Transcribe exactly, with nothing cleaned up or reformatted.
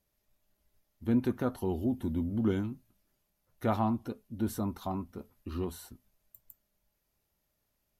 vingt-quatre route de Boulins, quarante, deux cent trente, Josse